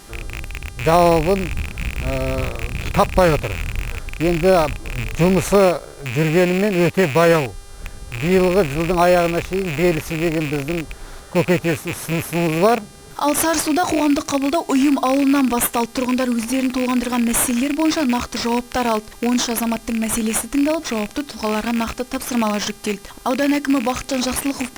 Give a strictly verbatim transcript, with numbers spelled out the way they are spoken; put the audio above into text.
жауабын таппай отыр. Енді жұмысы жүргенімен өте баяу. Биылғы жылдың аяғына шейін берісі деген біздің көкейтес ұсынысымыз бар. Ал Сарысуда қоғамдық қабылдау ұйым ауылынан басталды. Тұрғындар өздерін толғандырған мәселелер бойынша нақты жауаптар алды. он үш азаматтың мәселесі тыңдалып, жауапты тұлғаларға нақты тапсырмалар жүктелді. Аудан әкімі Бақытжан Жақсылықов